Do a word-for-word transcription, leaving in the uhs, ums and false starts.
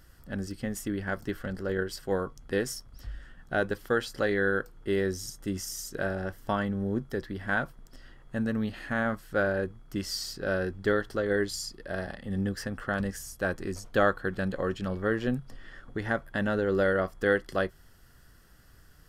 And as you can see, we have different layers for this. Uh, the first layer is this uh, fine wood that we have. And then we have uh, these uh, dirt layers uh, in the nooks and crannies that is darker than the original version. We have another layer of dirt like